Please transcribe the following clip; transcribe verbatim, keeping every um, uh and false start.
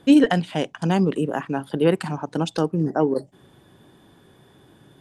في الأنحاء، هنعمل إيه بقى؟ إحنا خلّي بالِك إحنا ما حطيناش توابل من الأول.